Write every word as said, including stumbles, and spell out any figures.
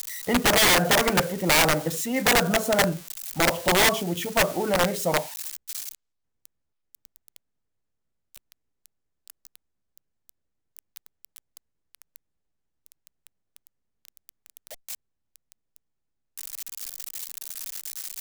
انت بقى انت راجل لفيت العالم، بس ايه بلد مثلا ما رحتهاش وبتشوفها تقول انا نفسي اروح؟